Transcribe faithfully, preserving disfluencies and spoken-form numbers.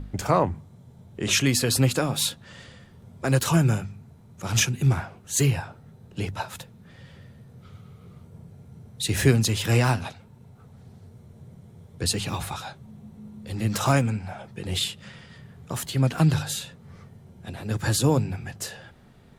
Ein Traum? Ich schließe es nicht aus. Meine Träume waren schon immer sehr lebhaft. Sie fühlen sich real an. Bis ich aufwache. In den Träumen bin ich oft jemand anderes. Eine andere Person mit